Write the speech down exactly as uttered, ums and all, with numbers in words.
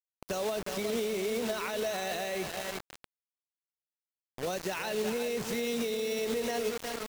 توكلين عليك واجعلني فيه من